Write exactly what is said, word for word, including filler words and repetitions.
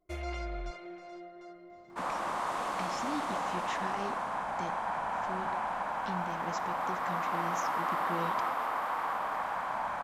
Actually, if you try that food in their respective countries, will be great.